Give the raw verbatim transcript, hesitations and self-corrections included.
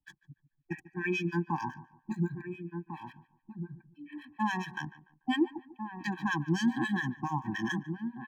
可以吗？ขอ可以吗？ของั้นจะถามเรื่องอาหารก่อนนะ